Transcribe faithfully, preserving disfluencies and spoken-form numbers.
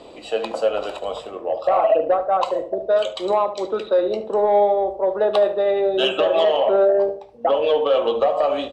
ședințele de Consiliul Local. Da, pe data trecută nu am putut să intru, probleme de deci, internet. Domnul, da. domnul Belu, data viitoare.